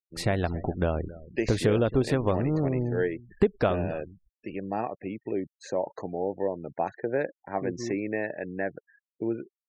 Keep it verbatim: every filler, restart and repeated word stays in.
sai lầm cuộc đời. Thực sự là tôi sẽ vẫn tiếp cận. The amount of people who sort of come over on the back of it, haven't mm-hmm. seen it and never. There was